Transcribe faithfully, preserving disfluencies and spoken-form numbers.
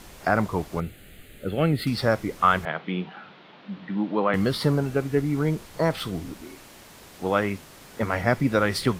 Adam Copeland. As long as he's happy, I'm happy. Do, will I miss him in the W W E ring? Absolutely. Will I... Am I happy that I still